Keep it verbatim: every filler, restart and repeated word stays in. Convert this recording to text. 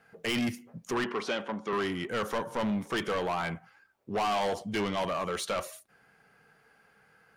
eighty-three percent from three or from, from free throw line while doing all the other stuff.